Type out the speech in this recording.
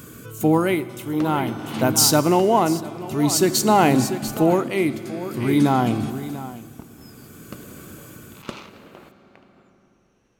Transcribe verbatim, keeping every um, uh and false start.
four eight three nine. That's seven oh one, three six nine, four eight three nine.